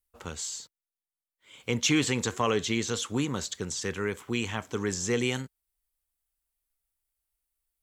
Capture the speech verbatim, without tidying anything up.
purpose. In choosing to follow Jesus, we must consider if we have the resilience